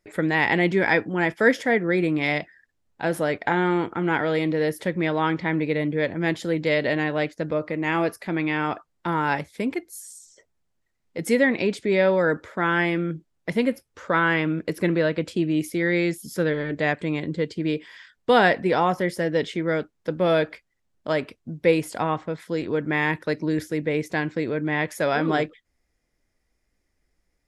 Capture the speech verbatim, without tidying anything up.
from that. And I do, I, when I first tried reading it, I was like, I don't, I'm not really into this. It took me a long time to get into it. Eventually did. And I liked the book, and now it's coming out. Uh, I think it's, it's either an H B O or a Prime. I think it's Prime. It's going to be like a T V series. So they're adapting it into T V, but the author said that she wrote the book like based off of Fleetwood Mac, like loosely based on Fleetwood Mac. So I'm Ooh. like,